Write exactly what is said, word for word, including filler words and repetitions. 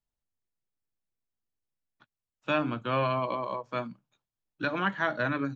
فاهمك اه اه اه اه فاهمك. لا معاك حق، انا